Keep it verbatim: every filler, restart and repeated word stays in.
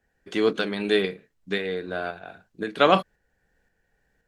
Objetivo también de de la del trabajo.